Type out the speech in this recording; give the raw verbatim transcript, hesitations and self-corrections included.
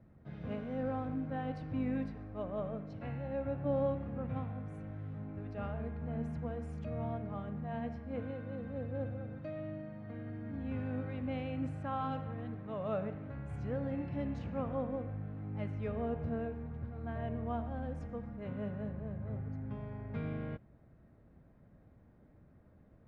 There on that beautiful, terrible cross, though darkness was strong on that hill, you remain sovereign, Lord, still in control, as your perfect plan was fulfilled.